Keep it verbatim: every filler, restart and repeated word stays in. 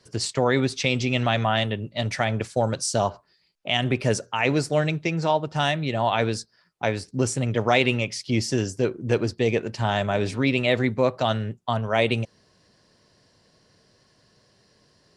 The story was changing in my mind and, and trying to form itself. And because I was learning things all the time, you know, I was, I was listening to writing excuses that, that was big at the time. I was reading every book on, on writing.